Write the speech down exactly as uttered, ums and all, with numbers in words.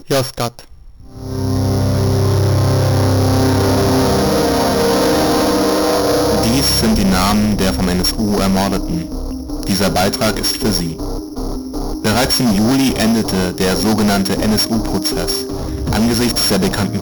Yozgat. Dies sind die Namen der vom N S U Ermordeten. Dieser Beitrag ist für Sie. Bereits im Juli endete der sogenannte N S U-Prozess. Angesichts der bekannten